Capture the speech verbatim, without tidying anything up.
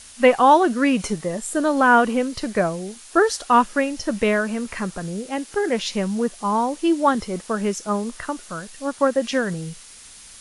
They all agreed to this and allowed him to go, first offering to bear him company and furnish him with all he wanted for his own comfort or for the journey.